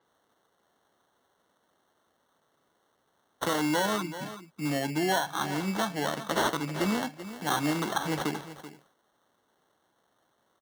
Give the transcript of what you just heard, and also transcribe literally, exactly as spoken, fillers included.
ان شاء الله الموضوع هينجح وهيكسر الدنيا، يعني نعمل احلى شغل.